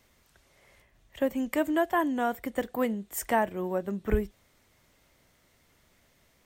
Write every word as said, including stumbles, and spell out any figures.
Roedd hi'n gyfnod anodd gyda'r gwynt garw oedd yn brwydro.